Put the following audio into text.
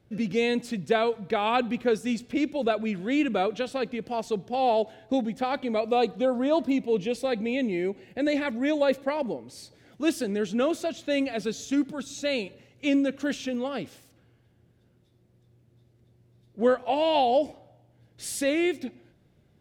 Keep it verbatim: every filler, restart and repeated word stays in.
began to doubt God because these people that we read about, just like the Apostle Paul, who we'll be talking about, like they're real people just like me and you, and they have real life problems. Listen, there's no such thing as a super saint in the Christian life. We're all saved